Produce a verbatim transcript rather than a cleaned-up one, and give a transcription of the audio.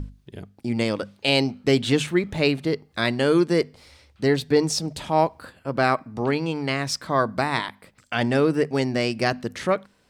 Yeah. You nailed it. And they just repaved it. I know that there's been some talk about bringing NASCAR back. I know that when they got the truck